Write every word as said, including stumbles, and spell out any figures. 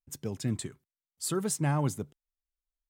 it's built into. ServiceNow is the